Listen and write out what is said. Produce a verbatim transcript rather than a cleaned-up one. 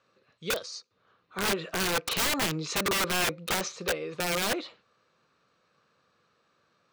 Yes. Alright, uh, Cameron, you said we have a guest today, is that right?